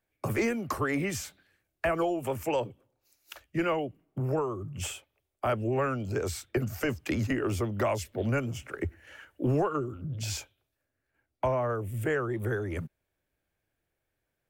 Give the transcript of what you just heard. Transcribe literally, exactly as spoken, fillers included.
of increase and overflow. You know, words, I've learned this in fifty years of gospel ministry. Words are very, very important.